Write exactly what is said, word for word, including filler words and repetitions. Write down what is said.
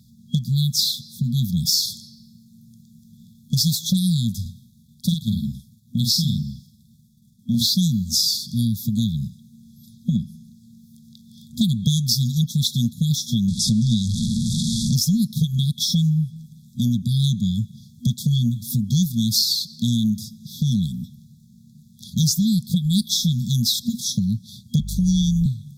He grants forgiveness. As his child, take me, your sin. Your sins are forgiven. Hmm. Kind of begs an interesting question to me. Is there a connection in the Bible between forgiveness and healing? Is there a connection in Scripture between